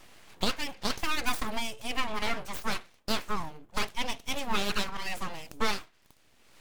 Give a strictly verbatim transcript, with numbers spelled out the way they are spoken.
Even, even just for me, even when I'm just like at home, like any, anywhere you can rely on me, but